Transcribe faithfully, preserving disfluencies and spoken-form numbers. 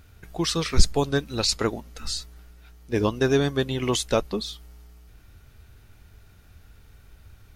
Los recursos responden las preguntas: ¿de dónde deben venir los datos?